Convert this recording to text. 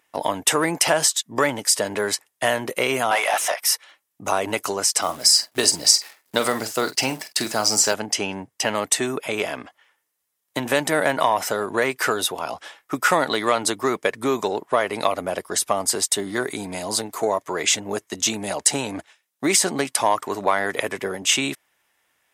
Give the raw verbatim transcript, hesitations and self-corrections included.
on Turing tests, brain extenders, and A I ethics by Nicholas Thomas. Business, November thirteenth, twenty seventeen, ten oh two a.m. Inventor and author Ray Kurzweil, who currently runs a group at Google writing automatic responses to your emails in cooperation with the Gmail team, recently talked with Wired editor-in-chief